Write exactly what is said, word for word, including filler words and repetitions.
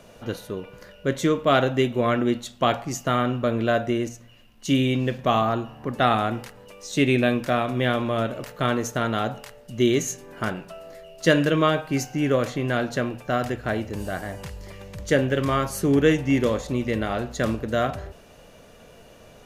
दसो बच्चों, भारत के गुआंढ विच पाकिस्तान, बांग्लादेश, चीन, नेपाल, भूटान, श्रीलंका, म्यांमार, अफगानिस्तान आदि देश हैं। चंद्रमा किसकी रोशनी नाल चमकता दिखाई दिंदा है? चंद्रमा सूरज की रोशनी के नाल चमकदा